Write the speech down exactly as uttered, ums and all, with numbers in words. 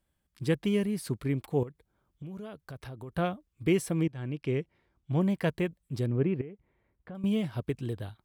ᱡᱟᱹᱛᱤᱭᱟᱹᱨᱤ supreme court ᱢᱩᱨᱟᱜ ᱠᱟᱛᱷᱟᱜᱚᱴᱟ ᱵᱮᱼᱥᱟᱝᱵᱤᱫᱷᱟᱱᱤᱠ ᱮ ᱢᱚᱱᱮ ᱠᱟᱛᱮᱫ ᱡᱟᱱᱩᱣᱟᱨᱤ ᱨᱮ ᱠᱟᱹᱢᱤᱭ ᱦᱟᱹᱯᱤᱫ ᱞᱮᱫᱟ ᱾